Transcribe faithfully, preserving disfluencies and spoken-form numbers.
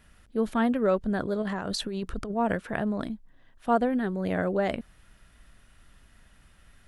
You'll find a rope in that little house where you put the water for Emily. Father and Emily are away.